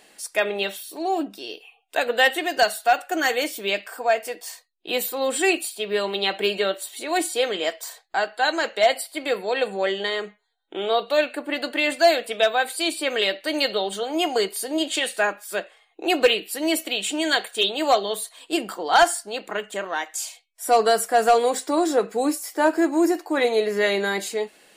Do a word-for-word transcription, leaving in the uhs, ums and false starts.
ко мне в слуги, тогда тебе достатка на весь век хватит. И служить тебе у меня придется всего семь лет, а там опять тебе воля вольная. Но только предупреждаю тебя, во все семь лет ты не должен ни мыться, ни чесаться, ни бриться, ни стричь, ни ногтей, ни волос, и глаз не протирать». Солдат сказал: «Ну что же, пусть так и будет, коли нельзя иначе».